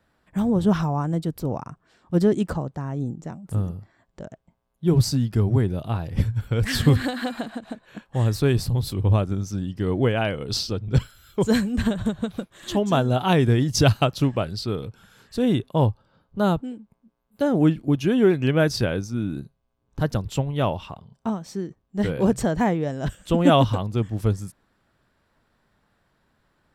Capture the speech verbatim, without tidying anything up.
然后我说好啊，那就做啊，我就一口答应这样子。嗯，对，又是一个为了爱而出，哇！所以松鼠的话真是一个为爱而生的，真的充满了爱的一家出版社。所以哦，那、嗯、但我我觉得有点连不太起来是，他讲中药行哦，是对我扯太远了。中药行这部分是。